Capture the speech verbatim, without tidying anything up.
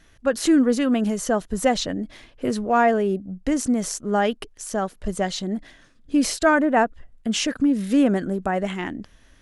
But soon resuming his self-possession, his wily, business-like self-possession, he started up and shook me vehemently by the hand.